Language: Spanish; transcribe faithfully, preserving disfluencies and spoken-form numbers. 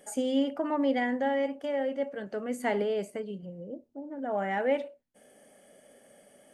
Sí, como mirando a ver qué hoy de pronto me sale esta. Yo dije, "Ve, bueno, la voy a ver".